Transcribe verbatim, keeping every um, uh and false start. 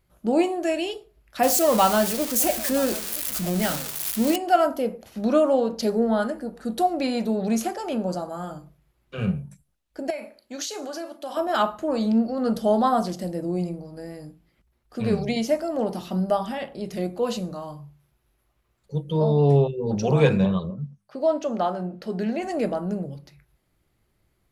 노인들이 갈수록 많아지고 그, 세, 그, 그 뭐냐 노인들한테 무료로 제공하는 그 교통비도 우리 세금인 거잖아. 응. 근데 육십오 세부터 하면 앞으로 인구는 더 많아질 텐데 노인 인구는 그게 응. 우리 세금으로 다 감당할이 될 것인가? 어, 그것도 그건 좀 모르겠네, 나는. 그건 좀 나는 더 늘리는 게 맞는 것 같아.